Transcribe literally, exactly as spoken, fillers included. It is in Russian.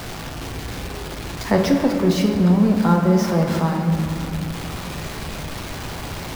Хочу подключить новый адрес Wi-Fi.